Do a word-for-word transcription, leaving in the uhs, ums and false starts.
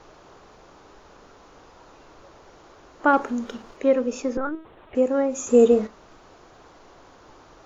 Папаньки, первый сезон, первая серия.